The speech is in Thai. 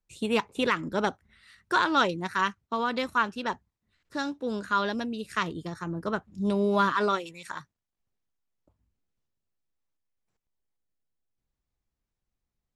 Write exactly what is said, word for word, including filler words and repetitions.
ที่ที่หลังก็แบบก็อร่อยนะคะเพราะว่าด้วยความที่แบบเครื่องปรุงเขาแล้วมันมีไข่อีกอะค่ะมันก็แบบนัวอร่อยเลยค่ะ